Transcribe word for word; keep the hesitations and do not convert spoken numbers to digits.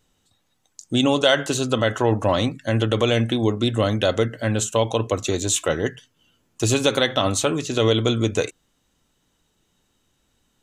We know that this is the matter of drawing, and the double entry would be drawing debit and the stock or purchases credit. This is the correct answer which is available with the